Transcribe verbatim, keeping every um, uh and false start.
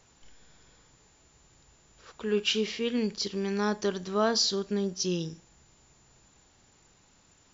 включи фильм терминатор два судный день